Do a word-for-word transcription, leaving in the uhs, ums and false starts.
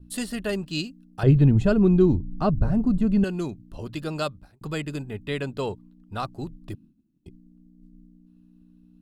చేసే టైంకి ఐదు నిమిషాల ముందు ఆ బ్యాంకు ఉద్యోగి నన్ను భౌతికంగా బ్యాంకు బయటకు నెట్టేయడంతో నాకు తిప్పేసింది.